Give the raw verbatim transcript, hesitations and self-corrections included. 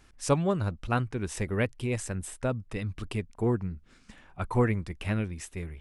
Someone had planted a cigarette case and stubbed to implicate Gordon, according to Kennedy's theory.